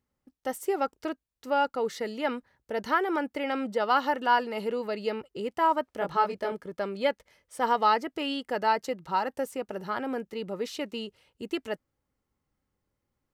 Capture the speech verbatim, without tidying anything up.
तस्य वक्तृत्वकौशल्यं प्रधानमन्त्रिणं जवाहरलाल् नेहरूवर्यम् एतावत् प्रभावितं कृतं यत् सः वाजपेयी कदाचित् भारतस्य प्रधानमन्त्री भविष्यति इति प्रत्याशाम् अकरोत्।